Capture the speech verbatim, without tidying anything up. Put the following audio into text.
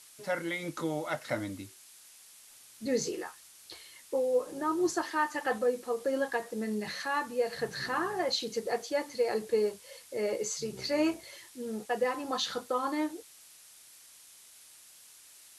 ترلينك وأتخى من دي دوزيلا وناموسا خاطة قد بي بلطيلقة من خابير خدخا شي تدأتياتري ألبي إسريتري قداني مش خطانة